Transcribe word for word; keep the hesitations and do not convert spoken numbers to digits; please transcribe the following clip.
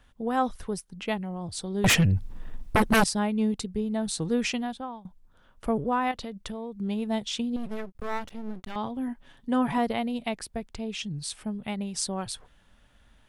Wealth was the general solution, but this I knew to be no solution at all, for Wyatt had told me that she neither brought him a dollar nor had any expectations from any source.